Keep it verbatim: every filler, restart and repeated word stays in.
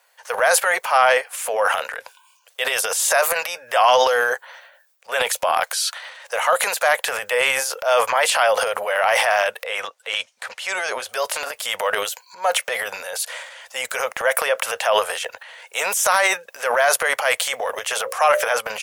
The Raspberry Pi four hundred. It is a seventy dollars Linux box that harkens back to the days of my childhood where I had a, a computer that was built into the keyboard. It was much bigger than this, that you could hook directly up to the television. Inside the Raspberry Pi keyboard, which is a product that has been